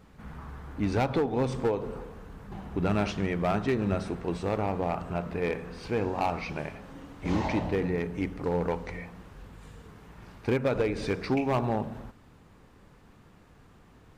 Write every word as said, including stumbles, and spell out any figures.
I zato Gospod u današnjem evanđelju nas upozorava na te sve lažne i učitelje i proroke. Treba da ih se čuvamo